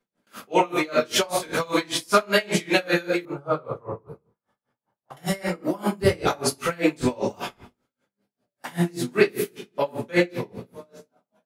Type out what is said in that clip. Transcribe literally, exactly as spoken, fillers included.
all of the uh, Shostakovich, some names you've never even heard of probably. And then one day I was praying to Allah, and this riff of Beethoven